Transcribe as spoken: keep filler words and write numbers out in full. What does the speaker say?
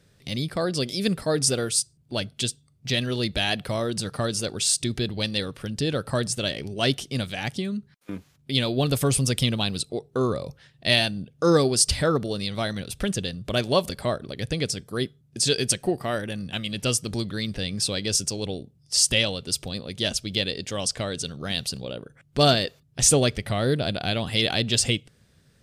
any cards, like even cards that are like just generally bad cards or cards that were stupid when they were printed are cards that I like in a vacuum. Mm. You know, one of the first ones that came to mind was Uro, and Uro was terrible in the environment it was printed in, but I love the card. Like, I think it's a great, it's a, it's a cool card, and I mean, it does the blue-green thing, so I guess it's a little stale at this point. Like, yes, we get it, it draws cards and it ramps and whatever, but I still like the card. I, I don't hate it, I just hate